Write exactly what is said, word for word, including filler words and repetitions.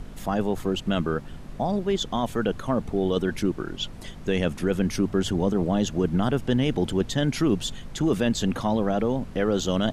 five oh first member always offered to carpool other troopers. They have driven troopers who otherwise would not have been able to attend troops to events in Colorado, Arizona,